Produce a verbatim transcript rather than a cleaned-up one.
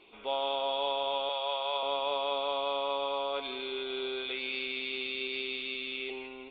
ضالين